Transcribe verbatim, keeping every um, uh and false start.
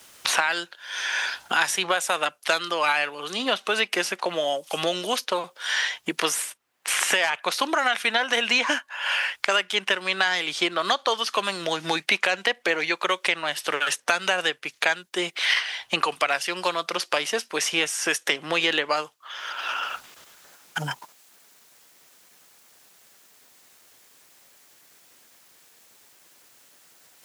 sal, así vas adaptando a los niños, pues, de que es como, como un gusto, y pues se acostumbran al final del día. Cada quien termina eligiendo. No todos comen muy muy picante, pero yo creo que nuestro estándar de picante en comparación con otros países, pues sí es este muy elevado.